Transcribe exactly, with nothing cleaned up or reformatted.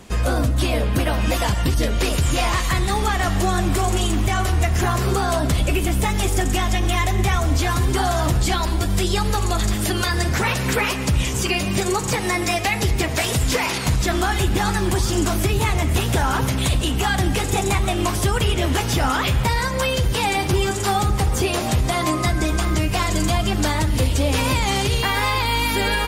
Care, we don't make a picture big, yeah. I know what I want, going down in the crumble. 여기 세상에서 가장 아름다운 jungle. 전부 뛰어넘어 수많은 crack crack. 시계를 못 찾나 내 발 밑에 racetrack. 저 멀리 더는 부신 곳을 향한 take off. 이 걸음 끝에 난 내 목소리를 외쳐. 땅 위에 피운 꽃같이 나는 안 되는 걸 가능하게 만들지.